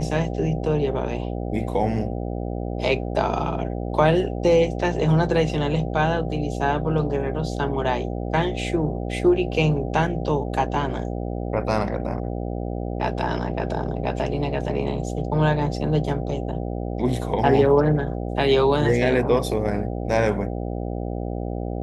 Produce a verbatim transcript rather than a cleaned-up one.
¿Sabes tu historia, pa' ver? ¿Y cómo? Héctor, ¿cuál de estas es una tradicional espada utilizada por los guerreros samurái? Kanshu, Shuriken, Tanto, Katana. Katana, katana. Katana, Katana, Catalina, Catalina. Es como la canción de Champeta. Uy, ¿cómo? Salió buena, salió buena. Llegale salió buena. toso, dale. Dale, pues.